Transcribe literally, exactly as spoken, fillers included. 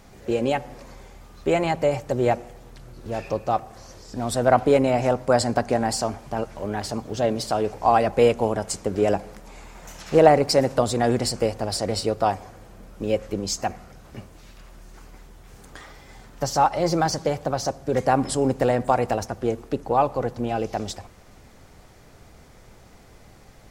pieniä, pieniä tehtäviä ja tota, ne on sen verran pieniä ja helppoja, sen takia näissä on, on näissä useimmissa on joku A- ja B-kohdat sitten vielä, vielä erikseen, että on siinä yhdessä tehtävässä edes jotain miettimistä. Tässä ensimmäisessä tehtävässä pyydetään suunnittelemaan pari tällaista pikkualgoritmia, eli tämmöistä